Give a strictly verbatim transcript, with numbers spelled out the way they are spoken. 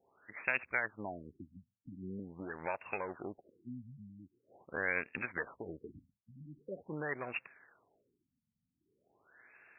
elektriciteitsprijzen, nou, weer wat geloof ik. Uh, het is weggelopen. Het is echt in Nederlands.